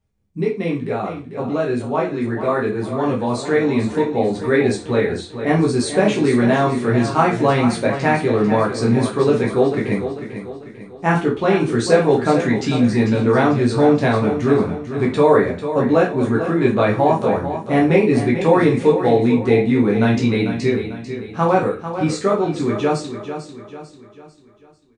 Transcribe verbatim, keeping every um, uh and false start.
Nicknamed God, Ablett is widely regarded as one of Australian football's greatest players, and was especially renowned for his high-flying spectacular marks and his prolific goal-kicking. After playing for several country teams in and around his hometown of Druin, Victoria, Ablett was recruited by Hawthorn and made his Victorian Football League debut in nineteen eighty-two. However, he struggled to adjust